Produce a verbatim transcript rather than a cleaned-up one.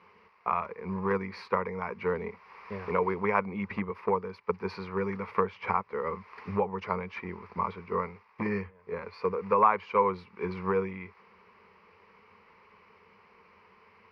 uh, in really starting that journey. Yeah. You know, we, we had an E P before this, but this is really the first chapter of what we're trying to achieve with Master Jordan. Yeah. Yeah, so the, the live show is, is really